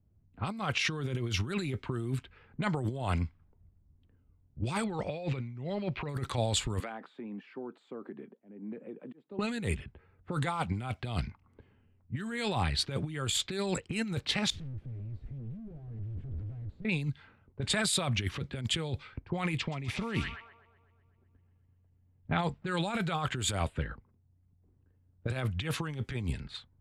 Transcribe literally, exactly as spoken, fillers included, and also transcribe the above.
I'm not sure that it was really approved. Number one, why were all the normal protocols for a vaccine short-circuited and just eliminated, forgotten, not done? You realize that we are still in the testing phase, and you are in the vaccine, the test subject for, until twenty twenty-three. Now, there are a lot of doctors out there that have differing opinions